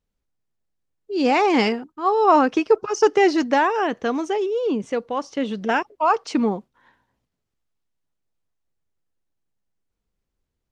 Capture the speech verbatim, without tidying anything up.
E é, oh, o que que eu posso te ajudar? Estamos aí. Se eu posso te ajudar, ótimo.